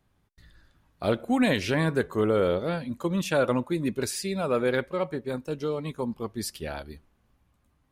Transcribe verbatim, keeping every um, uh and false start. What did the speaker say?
Alcune gens de couleur incominciarono quindi persino ad avere proprie piantagioni con propri schiavi.